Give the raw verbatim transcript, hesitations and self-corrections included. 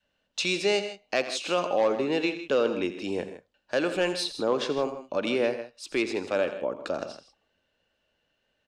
चीजें extra ordinary turn लेती हैं। हेलो फ्रेंड्स, मैं हूं शुभम और ये है स्पेस इनफाइनाइट पॉडकास्ट।